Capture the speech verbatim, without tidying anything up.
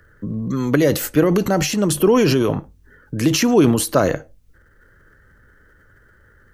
Блядь, в первобытно-общинном строе живем? Для чего ему стая?